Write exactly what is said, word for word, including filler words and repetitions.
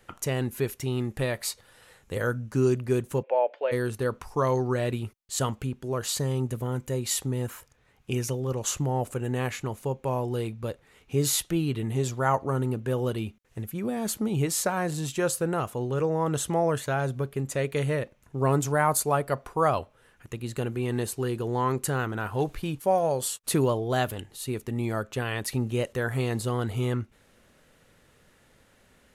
ten, fifteen picks. They're good, good football players. They're pro-ready. Some people are saying Devontae Smith is a little small for the National Football League, but his speed and his route running ability, and if you ask me, his size is just enough. A little on the smaller size, but can take a hit. Runs routes like a pro. I think he's going to be in this league a long time, and I hope he falls to eleven. See if the New York Giants can get their hands on him.